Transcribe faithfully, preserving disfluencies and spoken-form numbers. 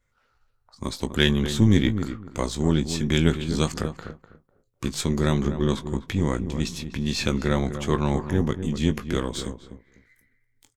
С наступлением сумерек позволить себе легкий завтрак. пятьсот грамм жигулевского пива, двести пятьдесят граммов черного хлеба и две папиросы.